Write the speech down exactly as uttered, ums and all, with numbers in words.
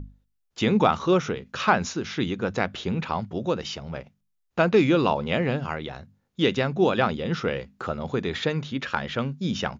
尽管喝水看似是一个再平常不过的行为，但对于老年人而言，夜间过量饮水可能会对身体产生意想